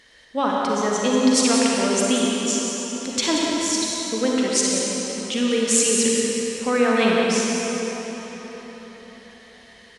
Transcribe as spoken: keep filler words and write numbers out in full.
What is as indestructible as these? The Tempest, The Winter's Tale, Julius Caesar, Coriolanus.